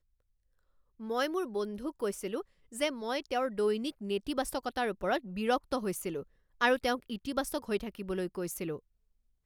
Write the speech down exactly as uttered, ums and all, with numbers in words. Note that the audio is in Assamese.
মই মোৰ বন্ধুক কৈছিলো যে মই তেওঁৰ দৈনিক নেতিবাচকতাৰ ওপৰত বিৰক্ত হৈছিলো আৰু তেওঁক ইতিবাচক হৈ থাকিবলৈ কৈছিলোঁ।